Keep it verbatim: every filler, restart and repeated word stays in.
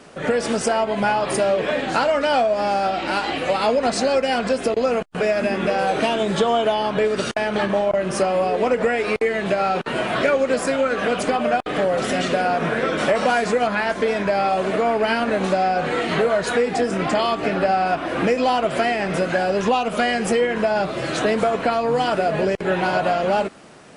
Christmas album out, so I don't know. Uh, I, I want to slow down just a little bit and uh, kind of enjoy it all, be with the family more. And so, uh, what a great year! And uh, yeah, we'll just see what, what's coming up for us. And um, everybody's real happy, and uh, we go around and uh, do our speeches and talk, and uh, meet a lot of fans. And uh, there's a lot of fans here in uh, Steamboat, Colorado, believe it or not. Uh, a lot of